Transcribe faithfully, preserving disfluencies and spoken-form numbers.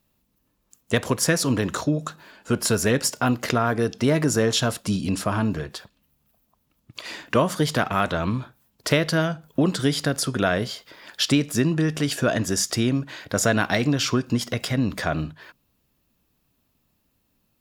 Der Prozess um den Krug wird zur Selbstanklage der Gesellschaft, die ihn verhandelt. Dorfrichter Adam, Täter und Richter zugleich, steht sinnbildlich für ein System, das seine eigene Schuld nicht erkennen kann